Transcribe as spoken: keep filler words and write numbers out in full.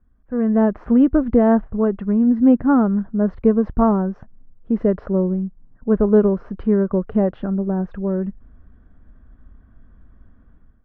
For in that sleep of death what dreams may come must give us pause, he said slowly, with a little satirical catch on the last word.